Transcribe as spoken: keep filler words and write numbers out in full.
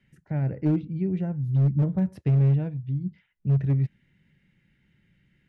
Cara, eu, e eu já vi, não participei, mas já vi entrevistas